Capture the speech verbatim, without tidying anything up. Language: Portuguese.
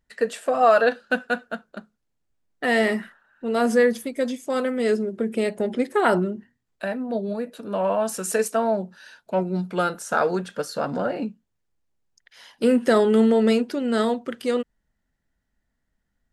Fica de fora. É, o lazer fica de fora mesmo, porque é complicado. É muito. Nossa, vocês estão com algum plano de saúde para sua mãe? Então, no momento não, porque eu